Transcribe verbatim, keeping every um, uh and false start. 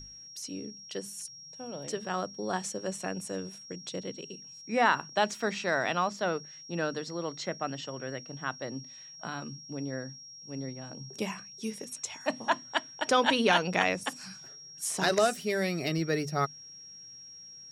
So you just totally develop less of a sense of rigidity. Yeah, that's for sure. And also, you know, there's a little chip on the shoulder that can happen um, when you're when you're young. Yeah, youth is terrible. Don't be young, guys. Sucks. I love hearing anybody talk